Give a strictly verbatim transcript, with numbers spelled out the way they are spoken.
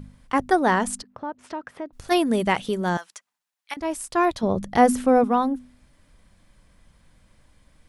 At the last, Klopstock said plainly that he loved, and I startled as for a wrong